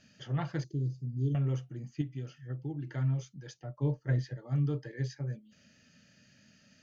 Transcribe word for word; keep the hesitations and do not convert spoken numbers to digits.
Personajes que defendieron los principios republicanos destacó Fray Servando Teresa de Mier.